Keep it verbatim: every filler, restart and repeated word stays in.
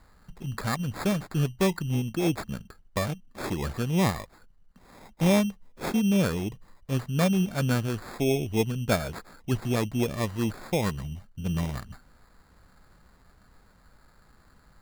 in common sense to have broken the engagement, but she was in love. And she married, as many another fool woman does, with the idea of reforming the man.